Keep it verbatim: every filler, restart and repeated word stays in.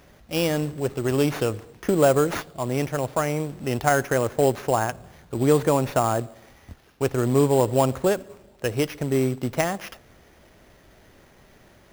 And with the release of two levers on the internal frame, the entire trailer folds flat. The wheels go inside. With the removal of one clip, the hitch can be detached.